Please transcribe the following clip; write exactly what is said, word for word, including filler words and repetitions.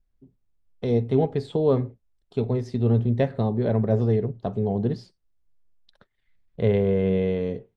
É, tem uma pessoa que eu conheci durante o intercâmbio, era um brasileiro, estava em Londres. É,